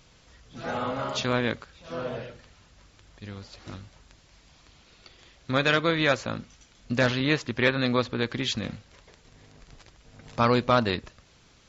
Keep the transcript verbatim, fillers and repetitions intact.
Человек. Перевод стиха. Мой дорогой Вьяса, даже если преданный Господа Кришны порой падает